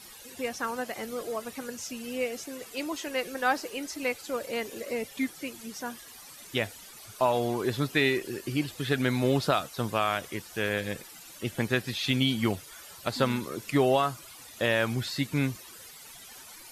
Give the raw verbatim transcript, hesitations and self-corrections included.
det jeg savner det andet ord, hvad kan man sige, sådan emotionel, men også intellektuel øh, dybde i sig. Ja, og jeg synes det er helt specielt med Mozart, som var et, øh, et fantastisk geni jo, og som mm. gjorde øh, musikken